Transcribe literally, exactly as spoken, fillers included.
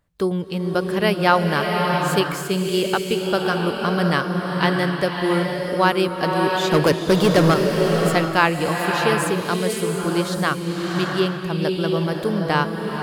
ꯇꯨꯡ ꯏꯟꯕ ꯈꯔ ꯌꯥꯎꯅ ꯁꯤꯈꯁꯤꯡꯒꯤ ꯑꯄꯤꯛꯄ ꯀꯥꯡꯂꯨꯞ ꯑꯃꯅ ꯑꯅꯟꯇꯄꯨꯔ ꯋꯥꯔꯦꯞ ꯑꯗꯨ ꯁꯧꯒꯠꯄꯒꯤꯗꯃꯛ ꯁꯔꯀꯥꯔꯒꯤ ꯑꯣꯐꯤꯁ꯭ꯌꯦꯜꯁꯤꯡ ꯑꯃꯁꯨꯡ ꯄꯨꯂꯤꯁꯅ ꯃꯤꯠꯌꯦꯡ ꯊꯝꯂꯛꯂꯕ ꯃꯇꯨꯡꯗ